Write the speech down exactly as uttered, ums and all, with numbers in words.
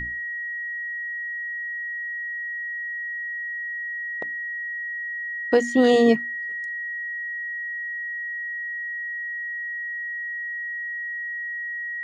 Pues sí,